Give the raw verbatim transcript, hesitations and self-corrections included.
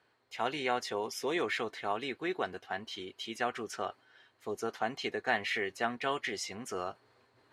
条例要求所有受条例规管的团体提交注册，否则团体的干事将招致刑责。